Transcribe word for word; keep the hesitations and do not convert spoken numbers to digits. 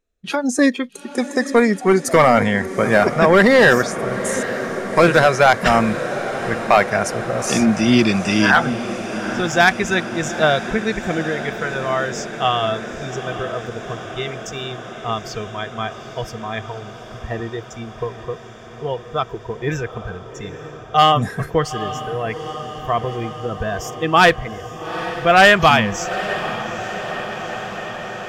I'm trying to say Triptych, what is, what's going on here? But yeah, no, we're here. We're, it's a pleasure to have Zach on the podcast with us. Indeed, indeed. So Zach is a, is uh, quickly becoming a very good friend of ours. Uh, he's a member of the McClunky Gaming team. Um, so my, my also my home competitive team, quote unquote. Well, not quote unquote. It is a competitive team. Um, of course it is. They're like probably the best, in my opinion. But I am biased.